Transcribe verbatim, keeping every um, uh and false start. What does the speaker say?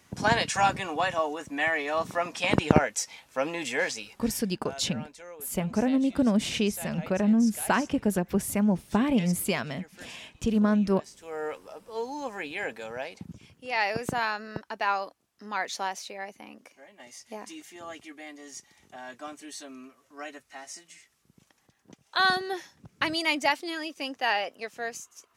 Planet Trog in Whitehall with Marielle from Candy Hearts from New Jersey. Corso di coaching. Se ancora non mi conosci, se ancora non sai che cosa possiamo fare insieme, ti rimando a little over a year ago, right? Yeah, it was um about March last year, I think. Very nice. Yeah. Do you feel like your band has uh, gone through some rite of passage? Um, I mean, I definitely think that your first